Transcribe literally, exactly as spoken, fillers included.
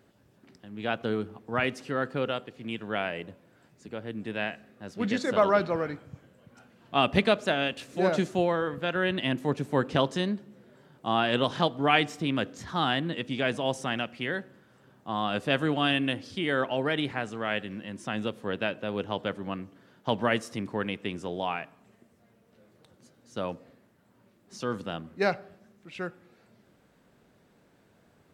And we got the rides Q R code up if you need a ride. So go ahead and do that as we What'd you say about rides already? Uh, pickups at four two four yeah. Veteran and four two four Kelton. Uh, it'll help rides team a ton if you guys all sign up here. Uh, if everyone here already has a ride and, and signs up for it, that, that would help everyone, help rides team coordinate things a lot. So serve them. Yeah, for sure.